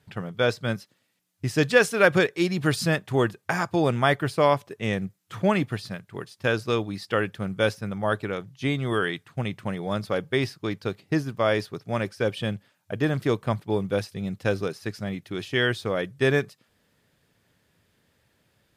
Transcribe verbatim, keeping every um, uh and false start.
term investments. He suggested I put eighty percent towards Apple and Microsoft and twenty percent towards Tesla. We started to invest in the market of January twenty twenty-one, so I basically took his advice with one exception. I didn't feel comfortable investing in Tesla at six ninety-two a share, so I didn't.